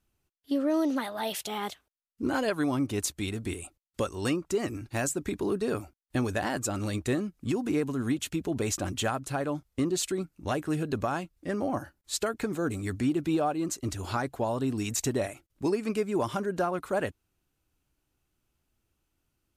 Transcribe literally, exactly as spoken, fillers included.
You ruined my life, Dad. Not everyone gets B two B, but LinkedIn has the people who do. And with ads on LinkedIn, you'll be able to reach people based on job title, industry, likelihood to buy, and more. Start converting your B two B audience into high-quality leads today. We'll even give you a one hundred dollars credit.